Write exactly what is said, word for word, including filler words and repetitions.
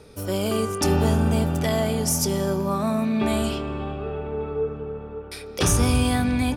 Faith to believe that you still want me. They say I need